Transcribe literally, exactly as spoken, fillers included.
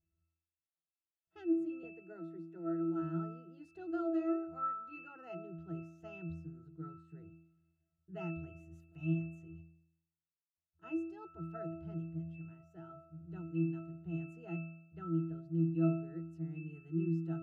Haven't seen you at the grocery store in a while. You, you still go there, or do you go to that new place, Samson's Grocery? That place is fancy. I still prefer the penny pincher myself. Don't need nothing fancy. I don't eat those new yogurts or any of the new stuff